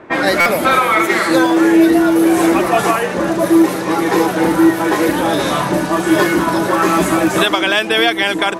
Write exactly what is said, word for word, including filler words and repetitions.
Para que la gente vea que en el cartel